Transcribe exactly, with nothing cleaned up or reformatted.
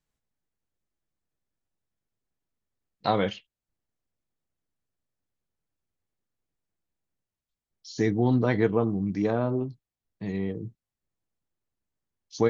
A ver, Segunda Guerra Mundial. eh,